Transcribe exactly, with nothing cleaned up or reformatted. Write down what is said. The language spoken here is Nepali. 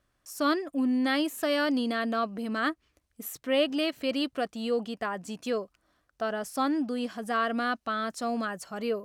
सन् उन्नाइस सय निनानब्बेमा, स्प्रेगले फेरि प्रतियोगिता जित्यो तर सन् दुई हजारमा पाँचौँमा झऱ्यो।